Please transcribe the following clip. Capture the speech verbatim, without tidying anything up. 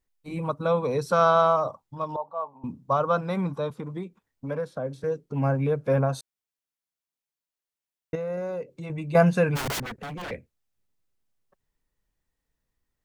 कि मतलब ऐसा म- मौका बार बार नहीं मिलता है, फिर भी मेरे साइड से तुम्हारे लिए पहला ये ये विज्ञान से रिलेटेड है, ठीक है।